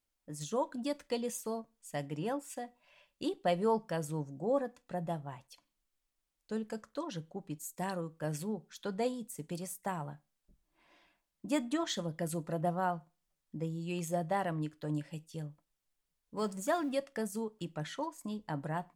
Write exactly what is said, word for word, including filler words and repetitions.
Сжег дед колесо, согрелся и повел козу в город продавать. Только кто же купит старую козу, что доиться перестала? Дед дешево козу продавал, да ее и за даром никто не хотел. Вот взял дед козу и пошел с ней обратно